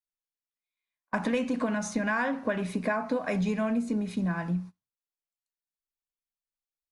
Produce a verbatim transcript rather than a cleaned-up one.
Atlético Nacional qualificato ai gironi semifinali.